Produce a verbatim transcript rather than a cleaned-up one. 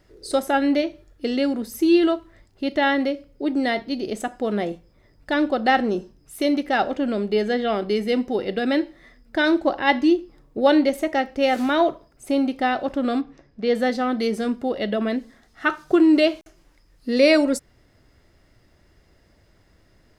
sosande e lewru siilo hitande ujunaaje ɗiɗi e sappo nayi kanko darni syndicat autonome des agents des impôts et domaines kanko adi wonde secrétaire mawɗo syndicat autonome des agents des impôts et domaines hakkunde lewru